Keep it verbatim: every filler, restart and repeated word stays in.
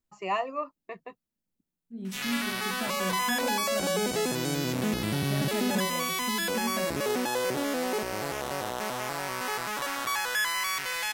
hace algo. Y sí, porque está pensado de otra manera. Ya se lo